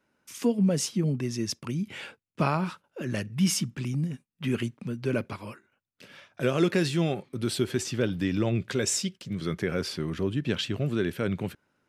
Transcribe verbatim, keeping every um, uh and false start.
formation des esprits par la discipline du rythme de la parole. Alors, à l'occasion de ce festival des langues classiques qui nous intéresse aujourd'hui, Pierre Chiron, vous allez faire une conférence